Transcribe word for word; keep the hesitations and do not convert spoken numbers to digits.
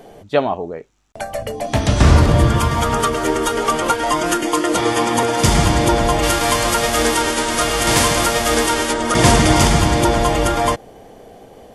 जमा हो गए।